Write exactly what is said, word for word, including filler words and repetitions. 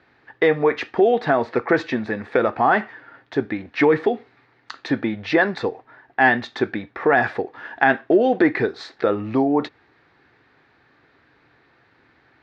in which Paul tells the Christians in Philippi to be joyful, to be gentle, and to be prayerful, and all because the Lord